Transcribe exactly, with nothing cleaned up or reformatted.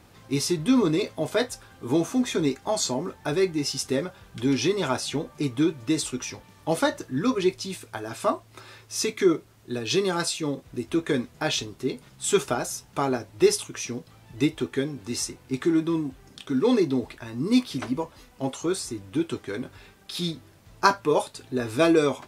Et ces deux monnaies, en fait, vont fonctionner ensemble avec des systèmes de génération et de destruction. En fait, l'objectif à la fin, c'est que la génération des tokens H N T se fasse par la destruction des tokens D C. Et que l'on ait donc un équilibre entre ces deux tokens qui apportent la valeur